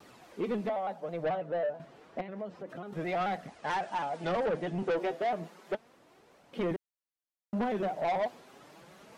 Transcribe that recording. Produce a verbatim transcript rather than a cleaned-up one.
Even God, when he wanted the animals to come to the ark, uh, uh, Noah didn't go get them. He didn't way that all